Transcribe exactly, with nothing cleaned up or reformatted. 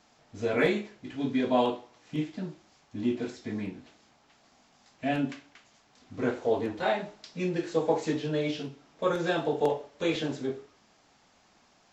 the rate, it would be about fifteen liters per minute. And breath holding time, index of oxygenation, for example, for patients with